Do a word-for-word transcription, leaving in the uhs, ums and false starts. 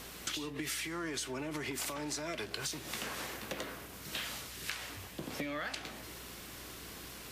will be furious whenever he finds out it doesn't. Everything all right?